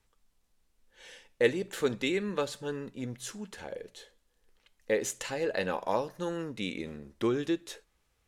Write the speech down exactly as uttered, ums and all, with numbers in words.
Er lebt von dem, was man ihm zuteilt. Er ist Teil einer Ordnung, die ihn duldet